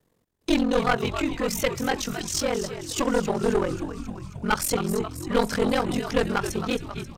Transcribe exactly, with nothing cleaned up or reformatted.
Il n'aura vécu que sept matchs officiels sur le banc de l'O M. Marcelino, l'entraîneur du club marseillais,